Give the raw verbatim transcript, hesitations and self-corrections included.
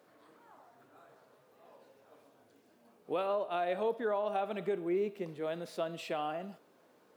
Well, I hope you're all having a good week, enjoying the sunshine.